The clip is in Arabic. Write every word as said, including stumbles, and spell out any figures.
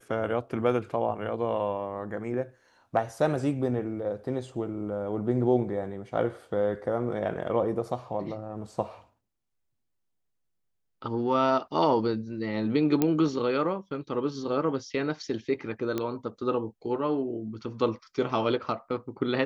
فرياضة البادل طبعا رياضة جميلة. بحسها مزيج بين التنس وال... والبينج بونج، يعني مش عارف آه، الكلام يعني رأيي ده صح ولا مش صح؟ هو اه بت- يعني البينج بونج صغيرة، فاهم، ترابيزة صغيرة، بس هي نفس الفكرة كده، اللي هو انت بتضرب الكورة وبتفضل تطير حواليك حرفيا في كل